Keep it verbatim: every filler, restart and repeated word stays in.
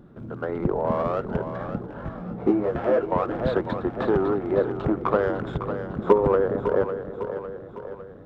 To me, one, and he had had one in sixty-two. He had a Q clearance, full